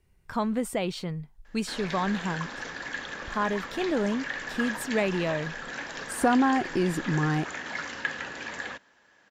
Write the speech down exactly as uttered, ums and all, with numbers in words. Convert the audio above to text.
Conversation with Siobhan Hunt, part of Kindling Kids Radio. Summer is my